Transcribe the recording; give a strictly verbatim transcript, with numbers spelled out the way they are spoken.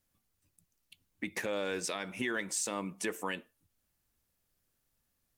because I'm hearing some different